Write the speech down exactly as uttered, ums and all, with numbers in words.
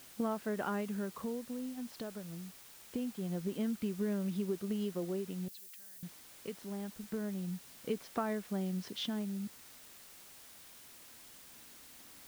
Lawford eyed her coldly and stubbornly, thinking of the empty room he would leave awaiting his return, its lamp burning, its fire flames shining.